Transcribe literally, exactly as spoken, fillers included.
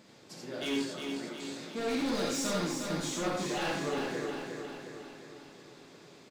Is, is, you know, even like some constructed ad